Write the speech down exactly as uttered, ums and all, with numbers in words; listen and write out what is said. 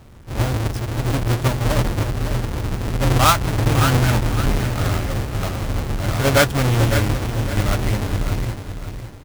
That's when you